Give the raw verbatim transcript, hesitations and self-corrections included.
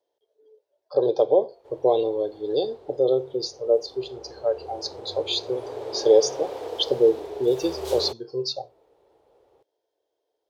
Кроме того, Папуа-Новая Гвинея, которая представляет в Южно-Тихоокеанском сообществе, средства, чтобы метить особи тунца.